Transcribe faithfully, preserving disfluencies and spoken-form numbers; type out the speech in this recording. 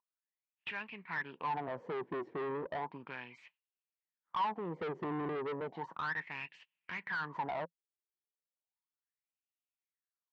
Drunken party animal selfies for olden days. All these are so many religious artifacts, icons, and